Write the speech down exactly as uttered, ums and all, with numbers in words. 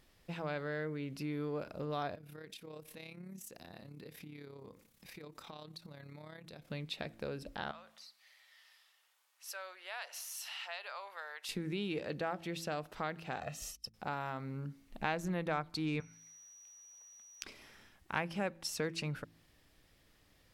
However, we do a lot of virtual things, and if you feel called to learn more, definitely check those out. So yes, head over to the Adopt Yourself podcast. Um, as an adoptee, I kept searching for